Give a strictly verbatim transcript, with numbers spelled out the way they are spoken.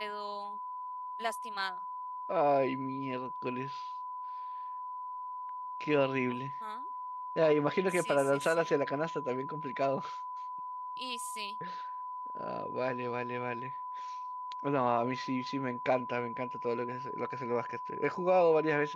quedó lastimada. Ay, miércoles. Qué horrible. Ajá. Ya, imagino que Sí, para sí, lanzar sí. hacia la canasta también complicado. Y sí. Ah, vale, vale, vale. No, a mí sí, sí me encanta, me encanta todo lo que es, lo que es el básquet. He jugado varias veces.